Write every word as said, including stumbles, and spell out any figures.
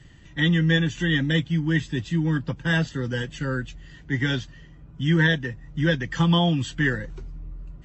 and your ministry and make you wish that you weren't the pastor of that church because you had to, you had the come on spirit.